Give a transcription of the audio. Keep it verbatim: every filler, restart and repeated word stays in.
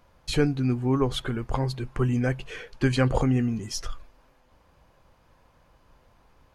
Il démissionne de nouveau lorsque le prince de Polignac devient Premier ministre.